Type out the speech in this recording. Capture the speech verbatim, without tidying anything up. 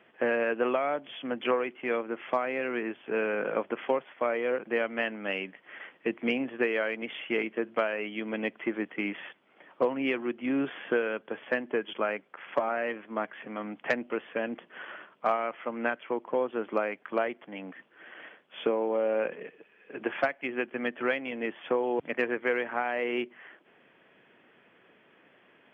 Uh, the large majority of the fire is uh, of the forest fire. They are man-made. It means they are initiated by human activities. Only a reduced uh, percentage, like five, maximum ten percent, are from natural causes like lightning. So uh, the fact is that the Mediterranean is so, it has a very high